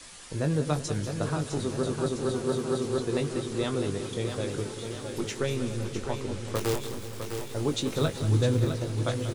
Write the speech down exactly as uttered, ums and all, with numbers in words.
And then the Vatim, the handfuls of the natives of the Amalek exchanged their goods, which reigned in the pocket of Fragoso, and which he collected with evidence.